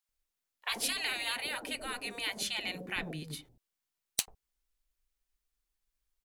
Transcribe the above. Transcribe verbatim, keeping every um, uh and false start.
Achiel ewi ariyo kigo gi mia achiel en prabich.